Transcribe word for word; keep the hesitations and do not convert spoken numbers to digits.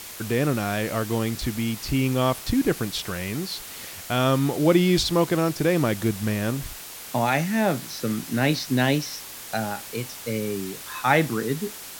Dan and I are going to be teeing off two different strains. Um, what are you smoking on today, my good man? Oh, I have some nice, nice, uh, it's a hybrid